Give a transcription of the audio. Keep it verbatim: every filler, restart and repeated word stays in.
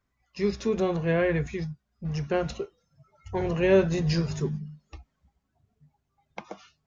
Giusto d'Andrea est le fils du peintre Andrea di Giusto.